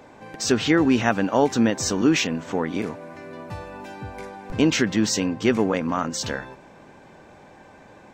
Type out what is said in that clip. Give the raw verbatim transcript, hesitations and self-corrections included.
So here we have an ultimate solution for you. Introducing Giveaway Monster.